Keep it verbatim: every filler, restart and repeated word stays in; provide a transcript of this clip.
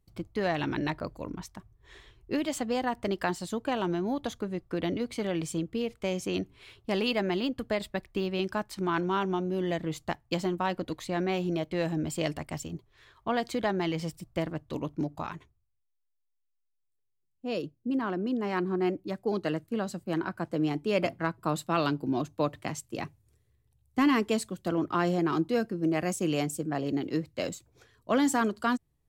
työelämän näkökulmasta. Yhdessä vieraitteni kanssa sukellamme muutoskyvykkyyden yksilöllisiin piirteisiin ja liidämme lintuperspektiiviin katsomaan maailman myllerrystä ja sen vaikutuksia meihin ja työhömme sieltä käsin. Olet sydämellisesti tervetullut mukaan. Hei, minä olen Minna Janhonen ja kuuntelet Filosofian Akatemian Tiede, rakkaus, vallankumous podcastia. Tänään keskustelun aiheena on työkyvyn ja resilienssin välinen yhteys. Olen saanut kans-